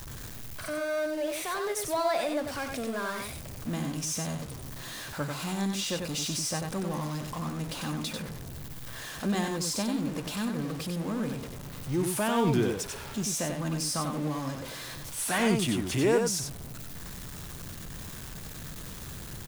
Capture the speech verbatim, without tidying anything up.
Um, we found this wallet in the parking lot, Mandy said. Her hand shook as she set the wallet on the counter. A man was standing at the counter looking worried. You found it, he said when he saw the wallet. Thank you, kids.